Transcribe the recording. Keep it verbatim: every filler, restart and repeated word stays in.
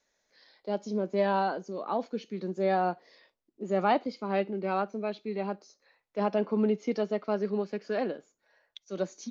Der hat sich mal sehr so aufgespielt und sehr sehr weiblich verhalten und der war zum Beispiel der hat der hat dann kommuniziert, dass er quasi homosexuell ist. So das Team